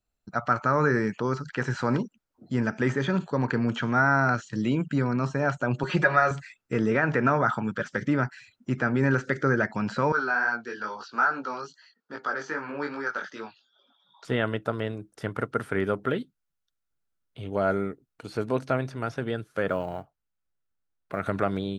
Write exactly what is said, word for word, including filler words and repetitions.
apartado de todo eso que hace Sony. Y en la PlayStation como que mucho más limpio, no sé, hasta un poquito más elegante, ¿no? Bajo mi perspectiva. Y también el aspecto de la consola, de los mandos, me parece muy, muy atractivo. Sí, a mí también siempre he preferido Play. Igual, pues Xbox también se me hace bien, pero por ejemplo, a mí